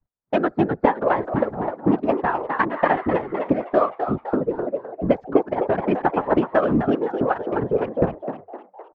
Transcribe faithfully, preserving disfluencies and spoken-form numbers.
Hemos escuchado algo en la hora del secreto. Descubre a tu artista favorito.